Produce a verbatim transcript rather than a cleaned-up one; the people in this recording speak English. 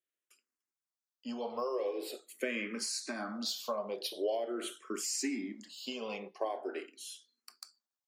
Uemuro's fame stems from its water's perceived healing properties.